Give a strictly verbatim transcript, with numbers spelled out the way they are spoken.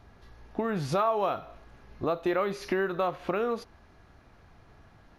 Kurzawa, lateral esquerdo da França.